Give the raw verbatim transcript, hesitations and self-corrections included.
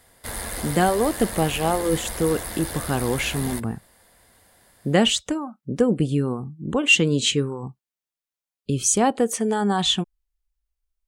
Дало-то, пожалуй, что и по-хорошему бы. Да что, да убью, больше ничего. И вся-то цена нашему